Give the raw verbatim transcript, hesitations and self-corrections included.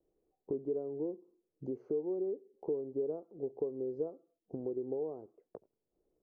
kugira ngo gishobore kongera gukomeza umurimo wacyo.